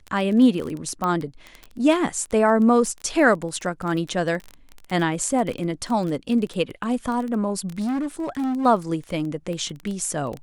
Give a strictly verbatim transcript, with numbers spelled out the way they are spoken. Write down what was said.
I immediately responded, "Yes, they are most terrible struck on each other," and I said it in a tone that indicated I thought it a most beautiful and lovely thing that they should be so.